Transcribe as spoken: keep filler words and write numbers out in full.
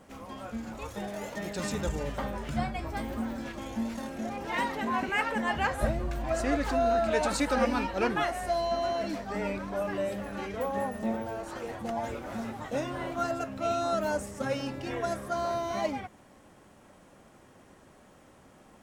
Lechoncito, por ¿Lecho normal con arroz? Sí, lechon, lechoncito normal, al horno.